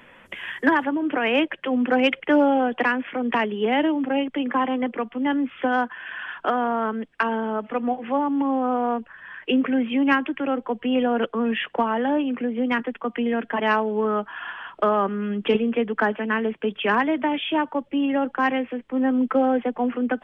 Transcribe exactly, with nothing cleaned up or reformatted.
Noi avem un proiect, un proiect uh, transfrontalier, un proiect prin care ne propunem să uh, uh, promovăm uh, incluziunea tuturor copiilor în școală, incluziunea atât copiilor care au uh, um, cerințe educaționale speciale, dar și a copiilor care, să spunem, că se confruntă